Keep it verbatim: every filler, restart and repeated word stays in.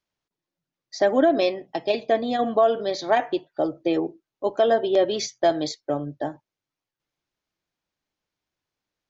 Segurament aquell tenia un vol més ràpid que el teu, o que l'havia vista més prompte.